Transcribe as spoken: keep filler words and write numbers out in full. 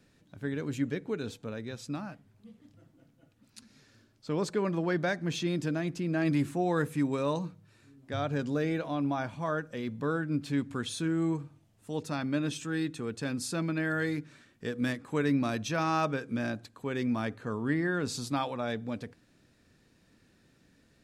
I figured it was ubiquitous, but I guess not. So let's go into the Wayback Machine to nineteen ninety-four, if you will. God had laid on my heart a burden to pursue full-time ministry, to attend seminary. It meant quitting my job. It meant quitting my career. This is not what I went to.